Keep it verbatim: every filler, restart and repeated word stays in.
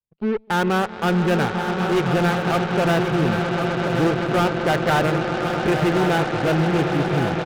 कि आमा अञ्जना एकजना अप्सरा थिइन् जो श्रापका कारण पृथ्वीमा जन्मिएकी थिइन्।